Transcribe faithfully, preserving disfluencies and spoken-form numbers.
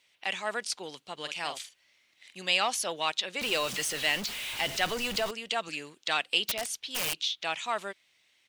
at Harvard School of Public Health. You may also watch a video of this event at w w w dot h s p h dot harvard dot edu.